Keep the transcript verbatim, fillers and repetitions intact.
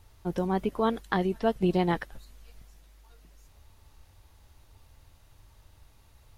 automatikoan adituak direnak.